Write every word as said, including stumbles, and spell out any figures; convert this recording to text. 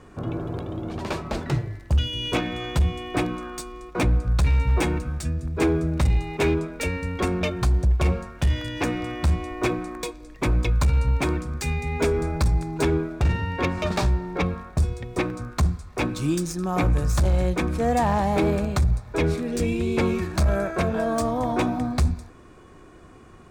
Jean's mother said that I should leave her alone.